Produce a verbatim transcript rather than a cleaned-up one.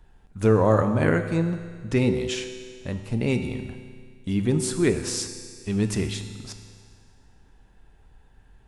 There are American, Danish, and Canadian, even Swiss imitations.